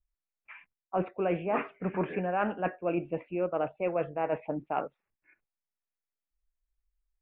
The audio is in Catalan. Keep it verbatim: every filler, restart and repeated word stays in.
Els col·legiats proporcionaran l'actualització de les seues dades censals.